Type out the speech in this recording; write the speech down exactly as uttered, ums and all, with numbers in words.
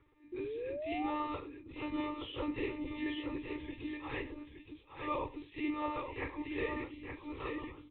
Das Thema Sonnenau stand irgendwie, stand irgendwie heiß, aber auch das Thema Herkunft der Energie, Herkunft